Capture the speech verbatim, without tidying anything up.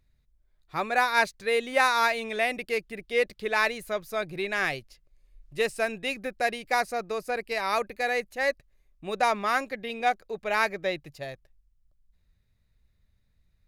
हमरा ऑस्ट्रेलिया आ इंग्लैंड के क्रिकेट खिलाड़ी सबसँ घृणा अछि जे संदिग्ध तरीकासँ दोसरकेँ आउट करैत छथि मुदा मांकडिंगक उपराग दैत छथि।